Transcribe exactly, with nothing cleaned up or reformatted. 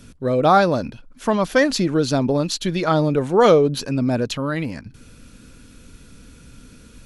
Rhode Island, from a fancied resemblance to the island of Rhodes in the Mediterranean.